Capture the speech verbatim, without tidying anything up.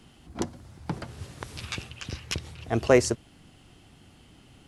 and place it